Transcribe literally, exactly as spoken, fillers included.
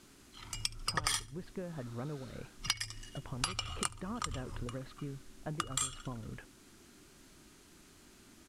cried Whisker had run away, upon which Kit darted out to the rescue, and the others followed.